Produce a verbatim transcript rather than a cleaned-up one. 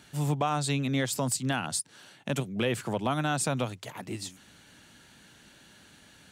Voor verbazing in eerste instantie naast. En toen bleef ik er wat langer naast staan en dacht ik, ja, dit is